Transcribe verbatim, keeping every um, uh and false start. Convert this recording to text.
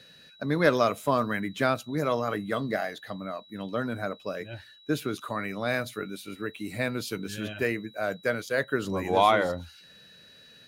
I mean, we had a lot of fun. Randy Johnson. We had a lot of young guys coming up, you know, learning how to play. Yeah. This was Corny Lansford. This was Ricky Henderson. This yeah. was David uh, Dennis Eckersley. McGuire.